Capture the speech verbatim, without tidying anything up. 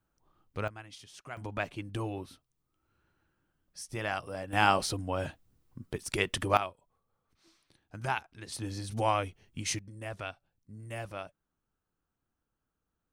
but I managed to scramble back indoors. Still out there now somewhere. I'm a bit scared to go out. And that, listeners, is why you should never, never